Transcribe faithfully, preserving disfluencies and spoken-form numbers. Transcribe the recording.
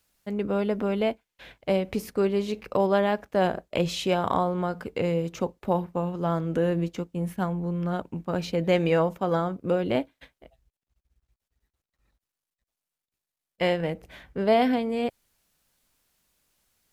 Hani böyle böyle e, psikolojik olarak da eşya almak e, çok pohpohlandı. Birçok insan bununla baş edemiyor falan böyle. Evet ve hani